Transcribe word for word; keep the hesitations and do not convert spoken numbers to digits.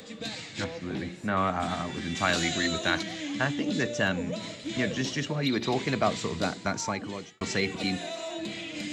Absolutely. No, I, I would entirely agree with that. And I think that, um, you know, just, just while you were talking about sort of that, that psychological safety